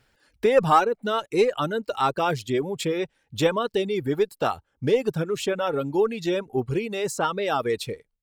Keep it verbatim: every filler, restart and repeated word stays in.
તે ભારતના એ અનંત આકાશ જેવું છે જેમાં તેની વિવિધતા મેઘધનુષ્યના રંગોની જેમ ઉભરીને સામે આવે છે.